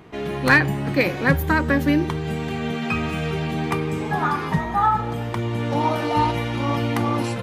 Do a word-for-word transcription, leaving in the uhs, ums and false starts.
Let okay, let's start, Tevin.